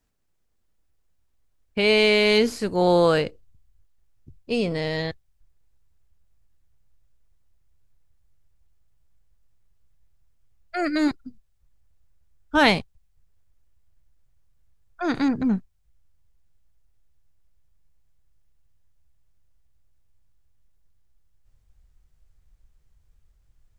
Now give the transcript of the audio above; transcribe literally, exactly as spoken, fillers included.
へえ、すごい。いいね。うんうん。はい。うんうんうん。